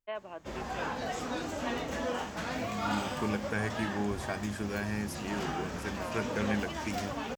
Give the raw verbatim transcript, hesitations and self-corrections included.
क्या बहादुरी से होता है। आपको लगता है कि वो शादीशुदा हैं इसलिए वो उनसे नफरत करने लगती हैं?